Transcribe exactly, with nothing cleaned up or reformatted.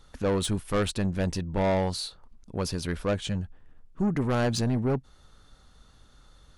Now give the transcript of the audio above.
Those who first invented balls, was his reflection. Who derives any real